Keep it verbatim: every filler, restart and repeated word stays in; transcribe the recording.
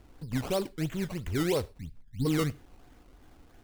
বিশাল উঁচু উঁচু ঢেউ আসছে। বললেন,